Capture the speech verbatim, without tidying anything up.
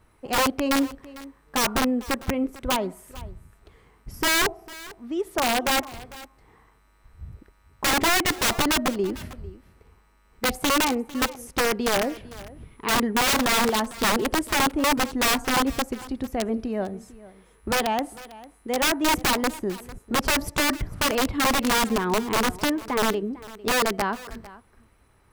emitting carbon footprints twice. So we saw that, contrary to popular belief, that cement looks sturdier and more long-lasting. It is something which lasts only for sixty to seventy years. Whereas there are these palaces which have stood for eight hundred years now and are still standing in Ladakh,